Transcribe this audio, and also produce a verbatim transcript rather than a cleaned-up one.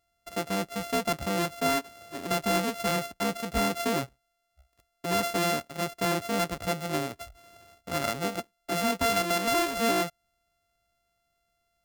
Quand tu as écouté la première fois, j'ai entendu que tu restes un petit peu entier. Moi, c'est respiration à peu près dix minutes. Voilà.